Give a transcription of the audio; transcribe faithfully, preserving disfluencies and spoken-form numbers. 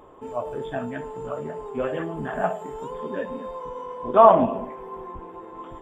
آخرش هم میگن خدایا یادمون نرفته، تو دادی خدا میدونه.